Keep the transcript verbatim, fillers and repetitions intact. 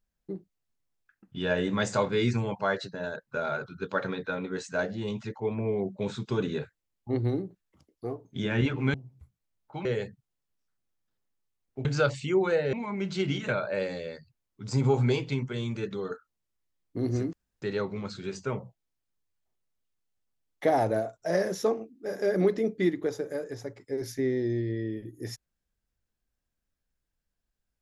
E aí, mas talvez uma parte da, da- do departamento da universidade entre como consultoria. Uhum. Não? E aí, o meu, como é, o desafio é, como eu me diria, é, o desenvolvimento empreendedor. Você Uhum. teria alguma sugestão? Cara, é, são, é, é muito empírico essa, essa, esse, esse